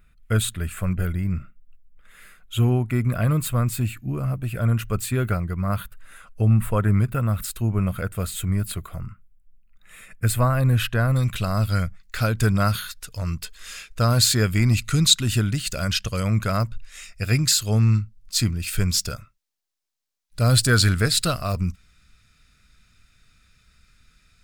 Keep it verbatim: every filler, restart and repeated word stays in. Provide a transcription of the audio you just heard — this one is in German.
östlich von Berlin. So gegen einundzwanzig Uhr habe ich einen Spaziergang gemacht, um vor dem Mitternachtstrubel noch etwas zu mir zu kommen. Es war eine sternenklare, kalte Nacht, und da es sehr wenig künstliche Lichteinstreuung gab, ringsrum ziemlich finster. Da es der Silvesterabend